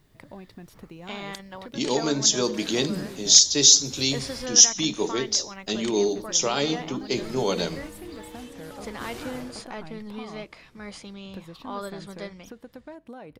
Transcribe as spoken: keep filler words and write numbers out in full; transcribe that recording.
Ointments to the eyes. The omens will begin insistently to speak of it, and you will try to ignore them. It's in iTunes, iTunes Music, Mercy Me, all that is within me. So that the red light